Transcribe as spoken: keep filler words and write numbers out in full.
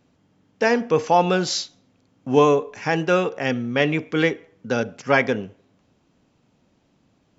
ten performers will handle and manipulate the dragon